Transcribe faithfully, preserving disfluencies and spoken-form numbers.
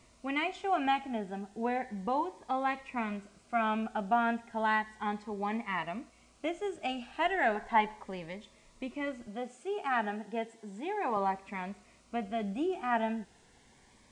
When I show a mechanism where both electrons from a bond collapse onto one atom, this is a heterotype cleavage because the C atom gets zero electrons, but the D atom